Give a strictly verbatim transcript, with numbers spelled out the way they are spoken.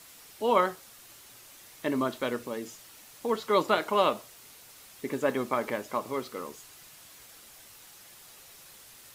or in a much better place, horse girls dot club, because I do a podcast called Horse Girls.